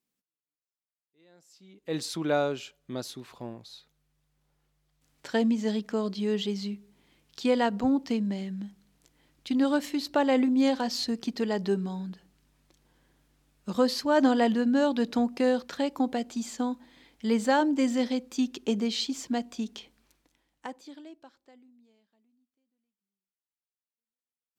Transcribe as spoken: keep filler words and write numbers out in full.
Et ainsi elle soulage ma souffrance. Très miséricordieux Jésus, qui est la bonté même, tu ne refuses pas la lumière à ceux qui te la demandent. Reçois dans la demeure de ton cœur très compatissant les âmes des hérétiques et des schismatiques. Attire-les par ta lumière.